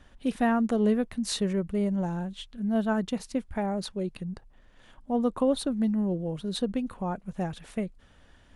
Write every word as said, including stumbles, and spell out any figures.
He found the liver considerably enlarged and the digestive powers weakened, while the course of mineral waters had been quite without effect.